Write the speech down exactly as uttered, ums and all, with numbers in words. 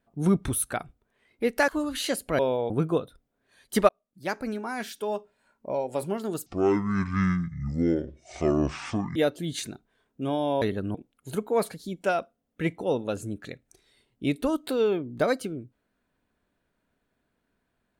выпуска. И так вы вообще справили вы год. Типа, я понимаю, что, возможно, вы справили его хорошо и отлично. Но ну, вдруг у вас какие-то приколы возникли. И тут давайте